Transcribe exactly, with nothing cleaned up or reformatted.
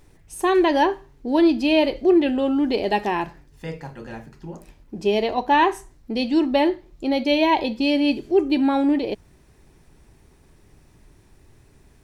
Sandaga woni jeere ɓurde lollude e Dakar. Fait cartographique trois. Jeere Okas nde Diourbel ina jeeya e jeereji ɓurɗi mawnude e